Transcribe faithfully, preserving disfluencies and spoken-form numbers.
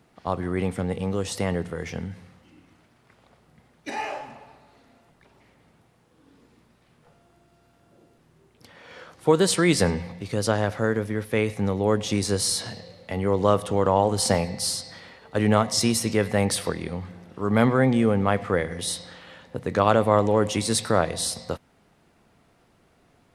I'll be reading from the English Standard Version. For this reason, because I have heard of your faith in the Lord Jesus and your love toward all the saints, I do not cease to give thanks for you, remembering you in my prayers, that the God of our Lord Jesus Christ, the